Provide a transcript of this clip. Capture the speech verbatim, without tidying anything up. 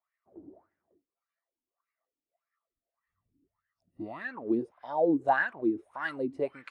Yeah, with all that, we've finally taken